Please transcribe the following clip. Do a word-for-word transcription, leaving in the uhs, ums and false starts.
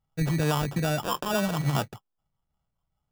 这个这个啊，I don't want to talk.